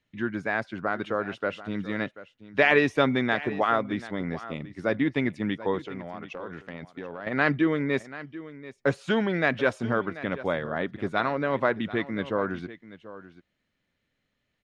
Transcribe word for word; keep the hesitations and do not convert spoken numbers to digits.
disasters by the Chargers special teams unit, that is something that could wildly swing this game, because I do think it's going to be closer than a lot of Chargers fans feel, right? And I'm doing this assuming that Justin Herbert's going to play, right? Because I don't know if I'd be picking the Chargers